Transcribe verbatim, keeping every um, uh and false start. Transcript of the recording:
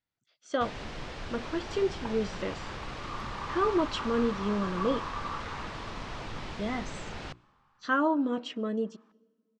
So, my question to you is this. How much money do you want to make? Yes. How much money do